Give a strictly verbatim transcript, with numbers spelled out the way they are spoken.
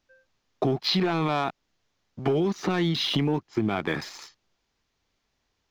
こちらは防災下妻です。